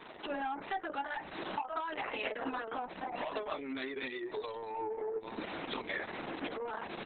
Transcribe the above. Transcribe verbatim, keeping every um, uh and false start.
對啊，即係佢覺得學多樣嘢咁樣咯。我都問你哋個做咩啊？